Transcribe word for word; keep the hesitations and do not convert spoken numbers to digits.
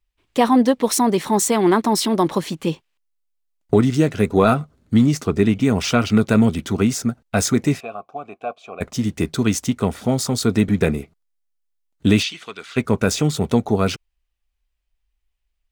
quarante-deux pour cent des Français ont l'intention d'en profiter. Olivia Grégoire, ministre déléguée en charge notamment du tourisme, a souhaité faire un point d'étape sur l'activité touristique en France en ce début d'année. Les chiffres de fréquentation sont encourageants.